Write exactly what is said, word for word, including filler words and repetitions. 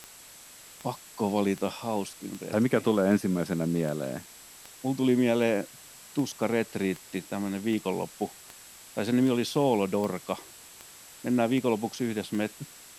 Pakko valita hauskin retki. Tai mikä tulee ensimmäisenä mieleen? Mulla tuli mieleen Tuska Retriitti, tämmönen viikonloppu. Tai sen nimi oli Soolo Dorka. Mennään viikonlopuksi yhdessä met-